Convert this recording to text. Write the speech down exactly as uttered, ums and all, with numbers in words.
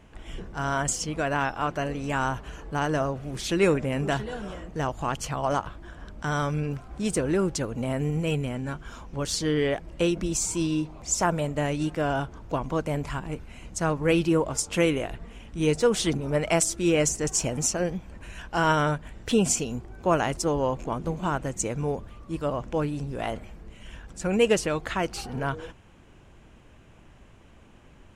啊，西哥到澳大利亚来了五十六年的老华侨了。嗯，一九六九年那年呢，我是 A B C 下面的一个广播电台叫 Radio Australia， 也就是你们 S B S 的前身，呃，聘请过来做广东话的节目，一个播音员。从那个时候开始呢，